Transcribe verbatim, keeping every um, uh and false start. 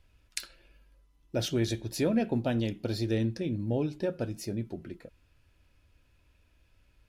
La sua esecuzione accompagna il presidente in molte apparizioni pubbliche.